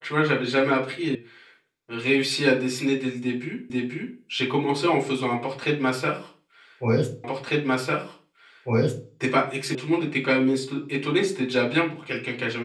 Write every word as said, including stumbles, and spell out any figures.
Tu vois, j'avais jamais appris et réussi à dessiner dès le début. Début, j'ai commencé en faisant un portrait de ma sœur. Ouais, Un portrait de ma sœur. ouais. T'es pas, et que tout le monde était quand même ésto- étonné, c'était déjà bien pour quelqu'un qui a jamais